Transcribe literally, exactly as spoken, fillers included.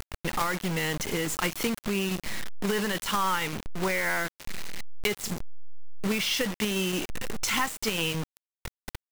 argument is I think we live in a time where it's we should be testing